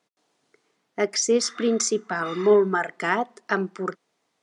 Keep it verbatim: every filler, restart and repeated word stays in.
Accés principal molt marcat amb portal.